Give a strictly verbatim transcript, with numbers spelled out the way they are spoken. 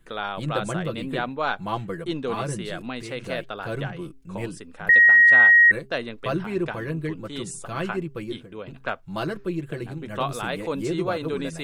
กล่าวปราศัยเน้นย้ำว่าอินโดนีเซียไม่ใช่แค่ตลาดใหญ่ของสินค้าจากต่างชาติแต่ยังเป็นฐานการลงทุนที่สำคัญอีกด้วยนะครับวิเคราะห์หลายคนชี้ว่าอินโดนีเซีย